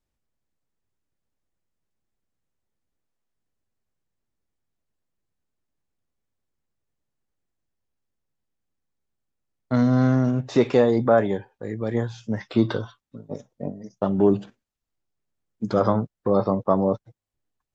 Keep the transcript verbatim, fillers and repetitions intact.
Mm, sí, es que hay varias, hay varias mezquitas eh, en Estambul, y todas son, todas son famosas.